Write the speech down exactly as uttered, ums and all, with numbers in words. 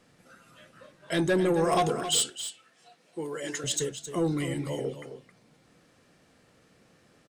And then there were others who were interested only in gold.